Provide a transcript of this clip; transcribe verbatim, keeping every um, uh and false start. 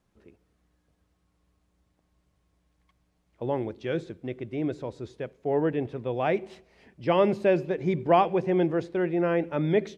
Along with Joseph, Nicodemus also stepped forward into the light. John says that he brought with him, in verse thirty-nine, a mixture